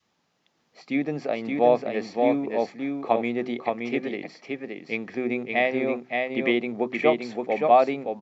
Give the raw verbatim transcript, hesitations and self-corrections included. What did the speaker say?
Students are involved in a slew of community activities, including annual debating workshops for budding